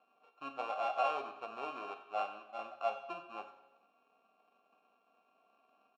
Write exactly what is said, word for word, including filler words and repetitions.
People are already familiar with them, and I think that